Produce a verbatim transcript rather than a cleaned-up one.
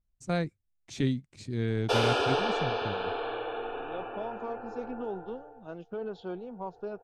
Sen şey e, garantiledin mi şampiyonluğu? Ya puan farkı sekiz oldu. Hani şöyle söyleyeyim, haftaya